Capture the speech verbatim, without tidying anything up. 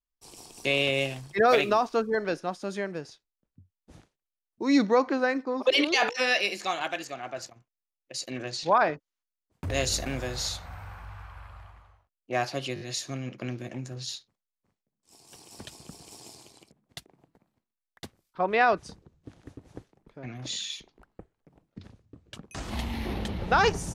Okay. You know, Nos knows your invis. Nos knows your invis. Ooh, you broke his ankle. But yeah, but it's gone. I bet it's gone. I bet it's gone. It's invis. Why? There's invis. Yeah, I told you this one gonna be invis. Help me out. Okay. Finish. Nice.